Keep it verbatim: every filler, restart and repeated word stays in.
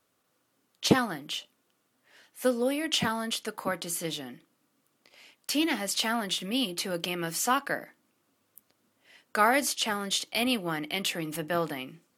Challenge. The lawyer challenged the court decision. Tina has challenged me to a game of soccer. Guards challenged anyone entering the building.